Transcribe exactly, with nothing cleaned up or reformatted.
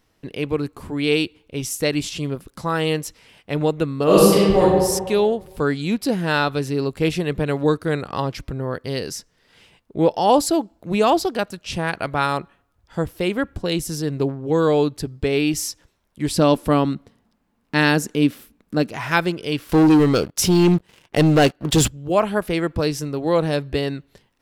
and able to create a steady stream of clients. And what the most important skill for you to have as a location-independent worker and entrepreneur is. We'll also we also got to chat about her favorite places in the world to base yourself from as a like having a fully remote team, and like just what her favorite places in the world have been